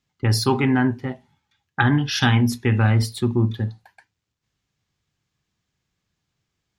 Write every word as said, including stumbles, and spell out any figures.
der sogenannte Anscheinsbeweis zugute.